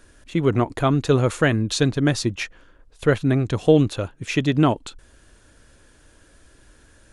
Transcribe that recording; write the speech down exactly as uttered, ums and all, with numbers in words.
She would not come till her friend sent a message, threatening to haunt her if she did not.